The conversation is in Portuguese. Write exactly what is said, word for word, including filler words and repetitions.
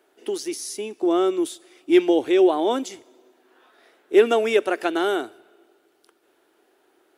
duzentos e cinco anos e morreu aonde? Ele não ia para Canaã?